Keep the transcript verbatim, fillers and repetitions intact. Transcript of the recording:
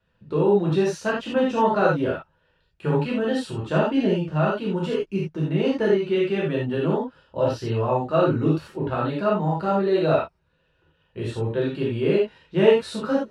तो मुझे सच में चौंका दिया, क्योंकि मैंने सोचा भी नहीं था कि मुझे इतने तरीके के व्यंजनों और सेवाओं का लुत्फ़ उठाने का मौका मिलेगा। इस होटल के लिए यह एक सुखद